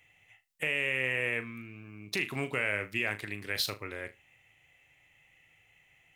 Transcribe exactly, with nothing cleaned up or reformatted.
E, sì, comunque via anche l'ingresso a quelle